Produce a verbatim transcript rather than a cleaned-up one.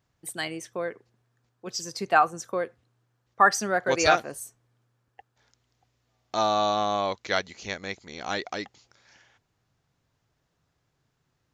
This nineties court, which is a two thousands court. Parks and Rec or What's The that? Office? Oh, God, you can't make me. I... I...